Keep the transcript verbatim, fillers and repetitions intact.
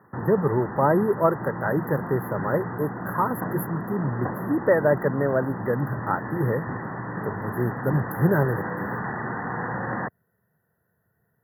जब रोपाई और कटाई करते समय एक खास किस्म की मिट्टी पैदा करने वाली गंध आती है तो मुझे एकदम घिन आने लगती है।